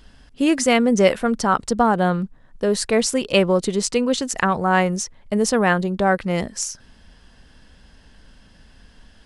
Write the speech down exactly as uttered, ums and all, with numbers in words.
He examined it from top to bottom, though scarcely able to distinguish its outlines in the surrounding darkness.